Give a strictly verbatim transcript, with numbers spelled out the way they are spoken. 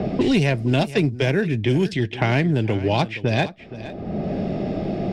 You really have nothing better to do with your time than to watch that?